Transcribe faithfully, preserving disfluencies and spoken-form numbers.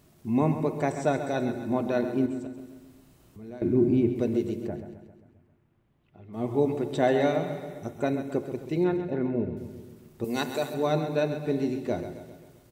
memperkasakan modal insan melalui pendidikan. Almarhum percaya akan kepentingan ilmu, pengetahuan dan pendidikan